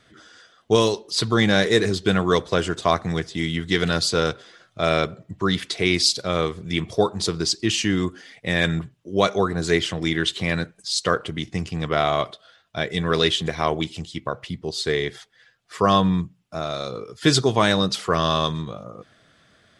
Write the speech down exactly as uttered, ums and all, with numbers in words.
Well, Sabrina, it has been a real pleasure talking with you. You've given us a, a brief taste of the importance of this issue and what organizational leaders can start to be thinking about uh, in relation to how we can keep our people safe from uh, physical violence, from uh,